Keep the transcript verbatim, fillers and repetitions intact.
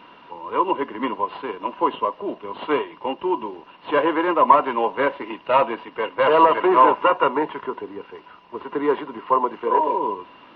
Eu não recrimino você, não foi sua culpa, eu sei. Contudo, se a reverenda madre não houvesse irritado esse perverso... Ela fez exatamente o que eu teria feito. Você teria agido de forma diferente. Oh,